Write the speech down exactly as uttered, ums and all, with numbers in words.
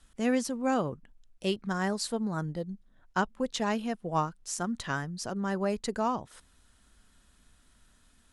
There is a road, eight miles from London, up which I have walked sometimes on my way to golf.